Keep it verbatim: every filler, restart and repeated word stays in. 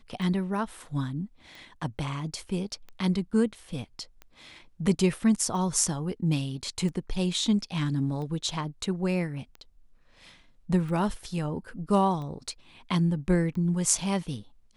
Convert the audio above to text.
and a rough one, a bad fit and a good fit. The difference also it made to the patient animal which had to wear it. The rough yoke galled, and the burden was heavy.